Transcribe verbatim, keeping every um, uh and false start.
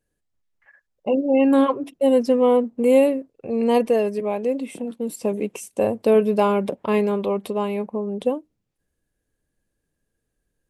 Ee, ne yapmışlar acaba diye nerede acaba diye düşündünüz tabii ikisi de. Dördü de ardı- aynı anda ortadan yok olunca.